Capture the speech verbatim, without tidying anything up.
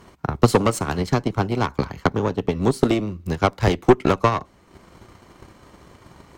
ผสมผสานในชาติพันธุ์ที่หลากหลายครับไม่ว่าจะเป็นมุสลิมนะครับไทยพุทธแล้วก็